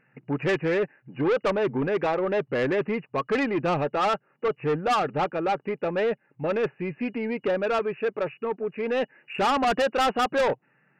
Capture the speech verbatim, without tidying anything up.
પૂછે છે, જો તમે ગુનેગારોને પહેલેથી જ પકડી લીધા હતા તો છેલ્લા અડધા કલાકથી તમે મને સીસીટીવી કેમેરા વિશે પ્રશ્નો પૂછીને શા માટે ત્રાસ આપ્યો?